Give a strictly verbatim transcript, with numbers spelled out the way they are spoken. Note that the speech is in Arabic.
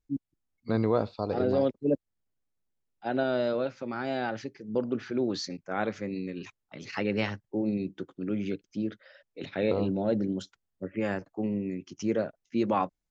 يعني واقف على ايه انا زي ما معاك؟ قلت لك، انا واقفه معايا على فكره برضو الفلوس. انت عارف ان الح- الحاجه دي هتكون تكنولوجيا كتير. الحاجه اه. المواد المستخدمه فيها هتكون كتيره في بعض.